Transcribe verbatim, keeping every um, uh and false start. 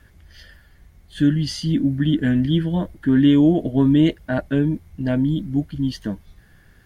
Celui-ci oublie un livre que Léo remet à un ami bouquiniste.